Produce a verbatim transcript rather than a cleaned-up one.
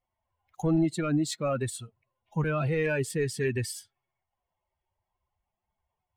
こんにちは、西川です。これは平愛生成です。